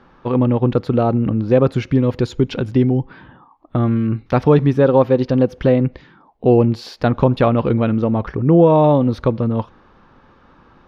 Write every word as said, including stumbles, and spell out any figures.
auch immer noch runterzuladen und selber zu spielen auf der Switch als Demo. Ähm, da freue ich mich sehr drauf, werde ich dann Let's Playen. Und dann kommt ja auch noch irgendwann im Sommer Klonoa und es kommt dann noch